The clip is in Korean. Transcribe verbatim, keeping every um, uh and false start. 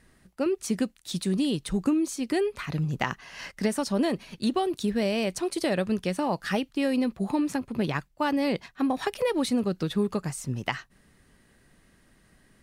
지급 기준이 조금씩은 다릅니다. 그래서 저는 이번 기회에 청취자 여러분께서 가입되어 있는 보험 상품의 약관을 한번 확인해 보시는 것도 좋을 것 같습니다.